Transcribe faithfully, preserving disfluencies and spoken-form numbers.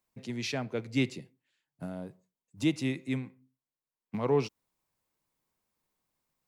таким вещам, как дети. Дети им мороженое